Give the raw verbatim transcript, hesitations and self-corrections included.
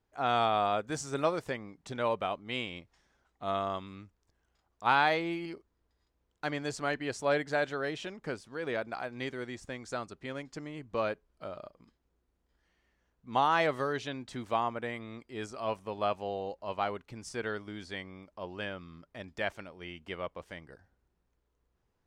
uh, this is another thing to know about me. Um, I, I mean, this might be a slight exaggeration because really I, I, neither of these things sounds appealing to me, but um, my aversion to vomiting is of the level of I would consider losing a limb and definitely give up a finger.